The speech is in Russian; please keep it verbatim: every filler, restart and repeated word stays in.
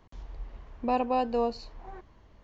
барбадос